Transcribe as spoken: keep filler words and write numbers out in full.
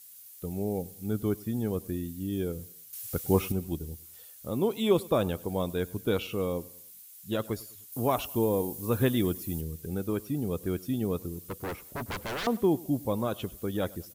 Тому недооцінювати її також не будемо. Ну і остання команда, яку теж якось важко взагалі оцінювати. Недооцінювати, оцінювати. Також купа таланту, купа начебто якісних